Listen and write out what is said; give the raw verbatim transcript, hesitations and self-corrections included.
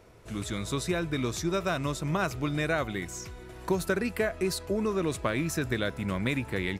Inclusión social de los ciudadanos más vulnerables. Costa Rica es uno de los países de Latinoamérica y el